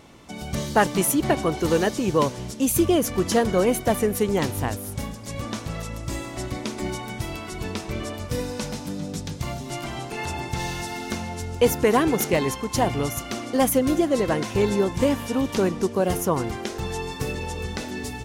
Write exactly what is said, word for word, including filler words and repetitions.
Participa con tu donativo y sigue escuchando estas enseñanzas. Esperamos que al escucharlos, la semilla del Evangelio dé fruto en tu corazón.